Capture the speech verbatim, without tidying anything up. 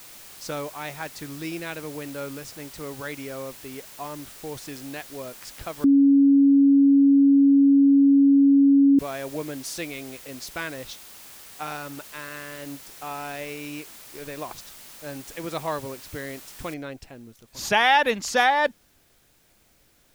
So I had to lean out of a window listening to a radio of the Armed Forces networks covering by a woman singing in Spanish, um, and I they lost, and it was a horrible experience. twenty-nine ten was the final. Sad and sad.